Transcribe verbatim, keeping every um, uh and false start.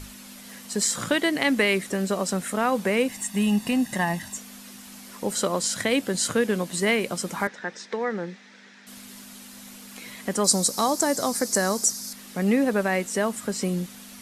Ze schudden en beefden zoals een vrouw beeft die een kind krijgt. Of zoals schepen schudden op zee als het hard gaat stormen. Het was ons altijd al verteld, maar nu hebben wij het zelf gezien.